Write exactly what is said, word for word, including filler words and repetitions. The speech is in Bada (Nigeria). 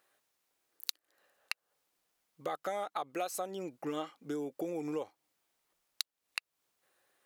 Bakan a bla sani glan be o kongo nu lɔ.